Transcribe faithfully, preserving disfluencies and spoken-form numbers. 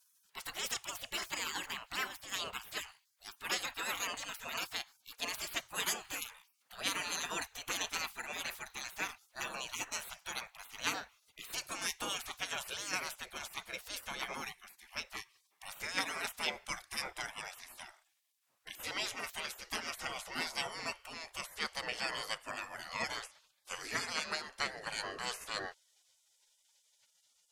Esto que dice el principio acelerador de empleos y de inversión. Y es por ello que hoy rendimos homenaje a quienes desde cuarenta años tuvieron la labor titánica de formar y fortalecer la unidad del sector empresarial, así como a todos aquellos líderes que con sacrificio y amor y costirrete presidieron esta importante organización. Asimismo, felicitamos a los más de uno punto siete millones de colaboradores que diariamente engrandecen